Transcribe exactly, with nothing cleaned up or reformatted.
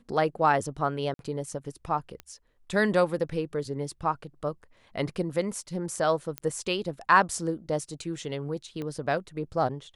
likewise upon the emptiness of his pockets, turned over the papers in his pocket-book, and convinced himself of the state of absolute destitution in which he was about to be plunged,